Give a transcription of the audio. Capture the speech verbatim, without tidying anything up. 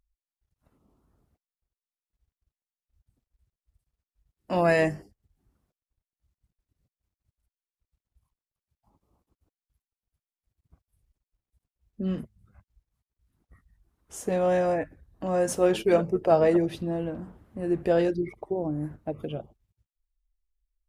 Ouais. Mm. C'est vrai, ouais. Ouais, c'est vrai que je suis un peu pareil au final. Il y a des périodes où je cours, mais après j'arrête.